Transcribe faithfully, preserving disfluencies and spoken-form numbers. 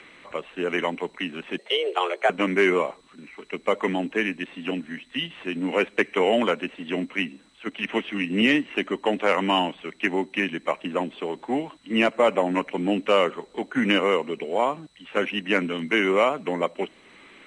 Passer avec l'entreprise Septine dans le cadre d'un B E A. Je ne souhaite pas commenter les décisions de justice et nous respecterons la décision prise. Ce qu'il faut souligner, c'est que contrairement à ce qu'évoquaient les partisans de ce recours, il n'y a pas dans notre montage aucune erreur de droit. Il s'agit bien d'un B E A dont la procédure